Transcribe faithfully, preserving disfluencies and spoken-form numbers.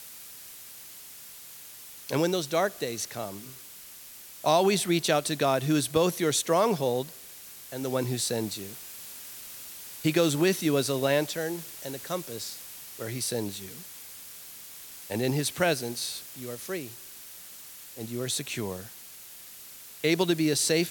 And when those dark days come, always reach out to God, who is both your stronghold and the one who sends you. He goes with you as a lantern and a compass where he sends you. And in his presence, you are free and you are secure, able to be a safe